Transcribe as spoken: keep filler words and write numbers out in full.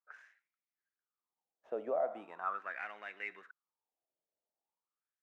So you are vegan. I was like, I don't like labels.